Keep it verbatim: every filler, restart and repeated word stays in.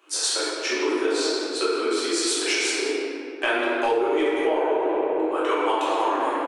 Suspect Julius, said Lucy suspiciously. And although we've quarreled, I don't want to harm him.